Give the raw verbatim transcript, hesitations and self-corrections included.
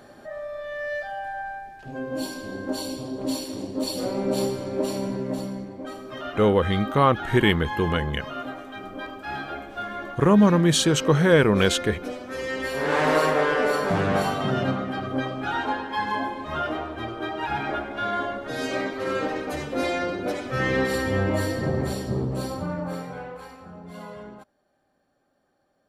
Dova hinkaan pirime tumenge. Romano missiasko heeruneske.